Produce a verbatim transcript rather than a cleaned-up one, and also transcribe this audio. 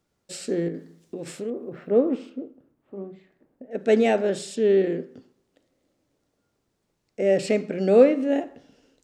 o frouxo, apanhava-se a semprenoide,